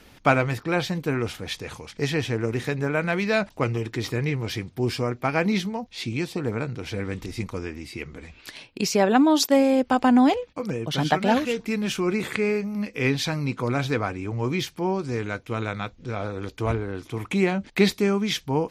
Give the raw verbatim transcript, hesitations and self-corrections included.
para mezclarse entre los festejos. Ese es el origen de la Navidad. Cuando el cristianismo se impuso al paganismo, siguió celebrándose el veinticinco de diciembre. ¿Y si hablamos de Papá Noel? Hombre, el ¿O Santa Claus? Tiene su origen en San Nicolás de Bari, un obispo de la actual, la actual Turquía, que este obispo